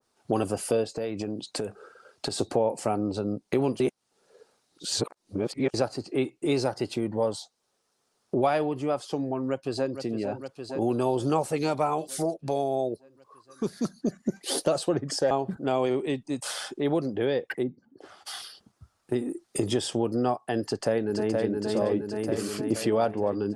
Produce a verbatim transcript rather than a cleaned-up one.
one of the first agents to to support Franz, and it wouldn't. So his attitude, his attitude was, why would you have someone representing represent, you represent, who knows nothing about football? That's what he'd say. No, no it, it, he wouldn't do it. He, he, he just would not entertain an entertain agent. An agent. So an if you had one, and